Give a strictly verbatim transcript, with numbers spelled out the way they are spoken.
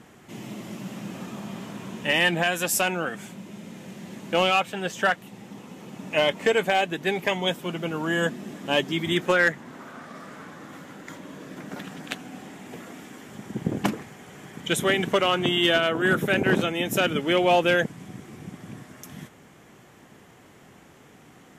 and has a sunroof. The only option this truck uh, could have had that didn't come with would have been a rear uh, D V D player. Just waiting to put on the uh, rear fenders on the inside of the wheel well there.